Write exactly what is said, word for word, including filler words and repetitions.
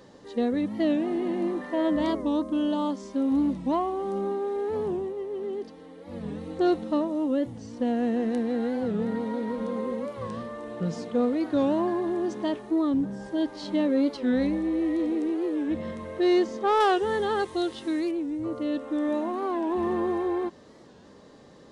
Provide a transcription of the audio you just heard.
cherry pink and apple blossom white, the poet said. The story goes that once a cherry tree beside an apple tree did grow.